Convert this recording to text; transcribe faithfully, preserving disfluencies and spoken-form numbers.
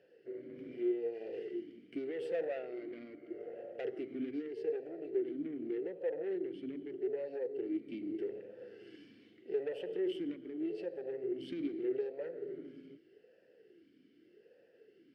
y que goza la, la particularidad de ser el único en el mundo, no por bueno, sino porque no hay otro distinto. Eh, nosotros en la provincia tenemos un serio problema